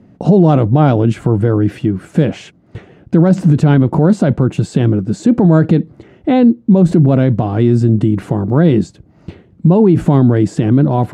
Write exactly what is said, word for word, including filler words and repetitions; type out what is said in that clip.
a whole lot of mileage for very few fish. The rest of the time, of course, I purchase salmon at the supermarket, and most of what I buy is indeed farm-raised. Mowi farm-raised salmon offers